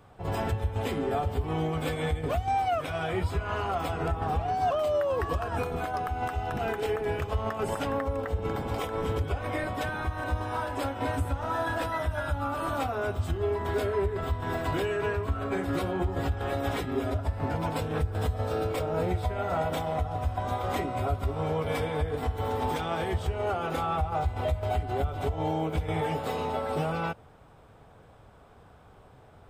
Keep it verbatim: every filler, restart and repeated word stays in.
किया तूने क्या इशारा बदला रे मौसम लगे प्यारा जग सारा छू गए मेरे मन को किया तूने क्या इशारा किया तूने क्या इशारा किया तूने क्या